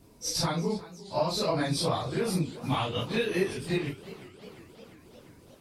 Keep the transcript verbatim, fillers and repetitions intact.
tango også om ansvaret. Det er sådan meget godt. Det, det, det,